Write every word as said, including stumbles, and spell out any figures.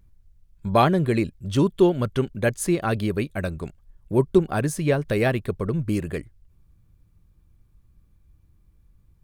பானங்களில் ஜூத்தோ மற்றும் டட்ஸே ஆகியவை அடங்கும், ஒட்டும் அரிசியால் தயாரிக்கப்படும் பீர்கள்.